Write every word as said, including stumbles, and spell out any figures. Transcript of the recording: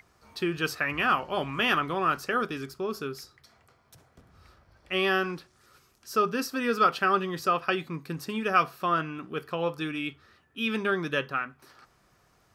to just hang out. Oh man, I'm going on a tear with these explosives. And so this video is about challenging yourself, how you can continue to have fun with Call of Duty even during the dead time.